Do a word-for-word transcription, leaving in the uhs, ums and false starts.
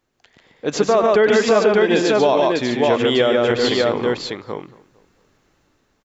It's, it's about thirty-seven minutes walk to Jamia Nursing Home.